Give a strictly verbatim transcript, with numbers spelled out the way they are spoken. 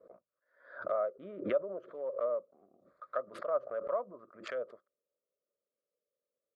И я думаю, что как бы страшная правда заключается в